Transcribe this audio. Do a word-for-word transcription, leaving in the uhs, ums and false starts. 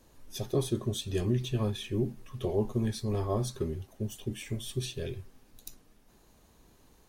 Certains se considèrent multiraciaux tout en reconnaissant la race comme une construction sociale.